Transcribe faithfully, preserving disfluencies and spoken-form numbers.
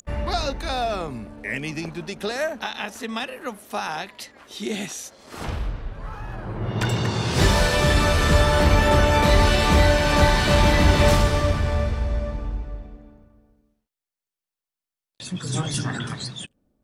Welcome! Anything to declare? Uh, as a matter of fact, yes.